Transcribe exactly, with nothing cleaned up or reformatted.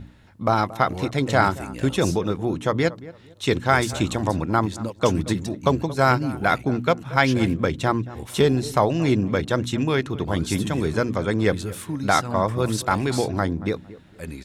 Bà Phạm Thị Thanh Trà, Thứ trưởng Bộ Nội vụ cho biết, triển khai chỉ trong vòng một năm, Cổng Dịch vụ Công Quốc gia đã cung cấp hai nghìn bảy trăm trên sáu nghìn bảy trăm chín mươi thủ tục hành chính cho người dân và doanh nghiệp, đã có hơn tám mươi bộ ngành địa